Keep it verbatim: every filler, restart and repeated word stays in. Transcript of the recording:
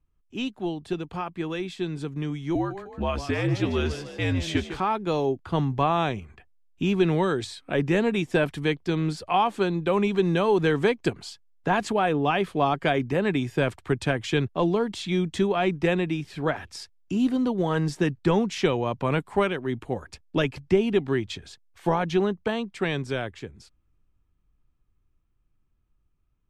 equal to the populations of New York, Los Angeles, and Chicago combined. Even worse, identity theft victims often don't even know they're victims. That's why LifeLock Identity Theft Protection alerts you to identity threats, even the ones that don't show up on a credit report, like data breaches, fraudulent bank transactions,